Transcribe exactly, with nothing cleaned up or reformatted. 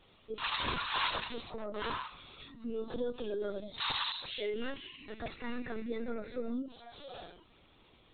no creo que lo logre. Además, acá están cambiando los rooms